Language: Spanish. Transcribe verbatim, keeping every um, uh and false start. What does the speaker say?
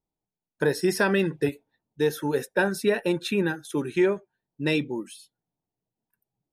Precisamente de su estancia en China surgió "Neighbours".